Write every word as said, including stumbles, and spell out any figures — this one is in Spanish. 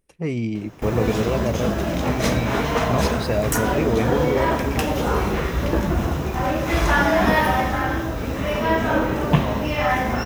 Y pues lo que dura la carrera. No, o sea, como te digo, vengo de un lugar muy lejos y